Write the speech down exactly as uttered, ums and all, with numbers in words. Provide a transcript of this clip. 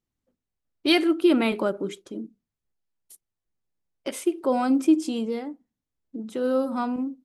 ये रुकिए, मैं एक और पूछती हूँ। ऐसी कौन सी चीज है जो हम